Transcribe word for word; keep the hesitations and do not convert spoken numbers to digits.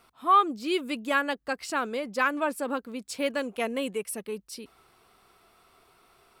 हम जीव विज्ञानक कक्षामे जानवरसभक विच्छेदनकेँ नहि देखि सकैत छी।